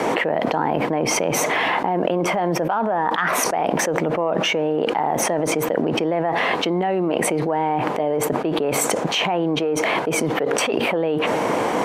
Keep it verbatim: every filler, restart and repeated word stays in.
accurate diagnosis. Um, in terms of other aspects of laboratory uh, services that we deliver, genomics is where there is the biggest changes. This is particularly